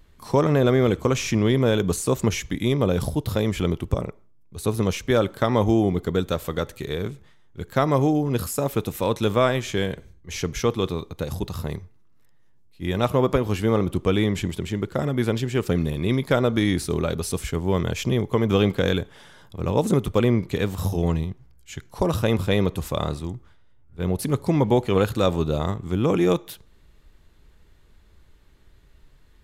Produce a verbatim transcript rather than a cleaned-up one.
כל הנעלמים האלה, כל השינויים האלה בסוף משפיעים על האיכות חיים של המטופל. בסוף זה משפיע על כמה הוא מקבל את ההפגת כאב, וכמה הוא נחשף לתופעות לוואי שמשבשות לו את האיכות החיים. כי אנחנו הרבה פעמים חושבים על מטופלים שמשתמשים בקנאביס, אנשים שלפעמים נהנים מקנאביס, או אולי בסוף שבוע מעשנים, או כל מיני דברים כאלה. אבל הרוב זה מטופלים כאב כרוני, שכל החיים חיים התופעה הזו, והם רוצים לקום בבוקר וללכת לעבודה, ולא להיות